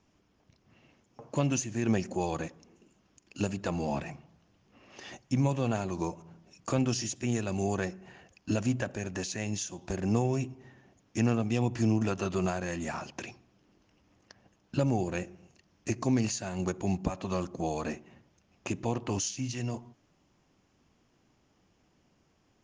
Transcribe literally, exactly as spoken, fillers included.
Quando si ferma il cuore, la vita muore. In modo analogo, quando si spegne l'amore, la vita perde senso per noi e non abbiamo più nulla da donare agli altri. L'amore è come il sangue pompato dal cuore che porta ossigeno